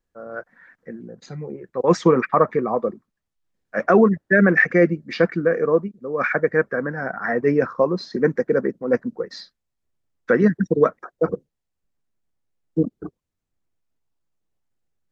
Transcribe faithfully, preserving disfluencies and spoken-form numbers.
اللي بيسموه ايه التواصل الحركي العضلي. اول ما بتعمل الحكايه دي بشكل لا ارادي، اللي هو حاجه كده بتعملها عاديه خالص، يبقى انت كده بقيت ملاكم كويس. فدي هتاخد وقت هتاخد-